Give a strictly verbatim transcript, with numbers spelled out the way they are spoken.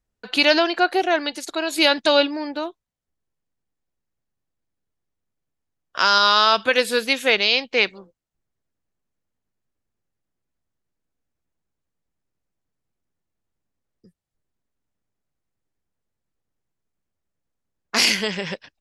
Shakira es la única que realmente está conocida en todo el mundo. Ah, pero eso es diferente.